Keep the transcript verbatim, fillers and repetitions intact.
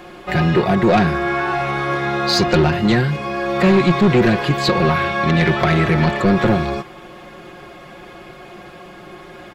kan doa-doa. Setelahnya, kayu itu dirakit seolah menyerupai remote control.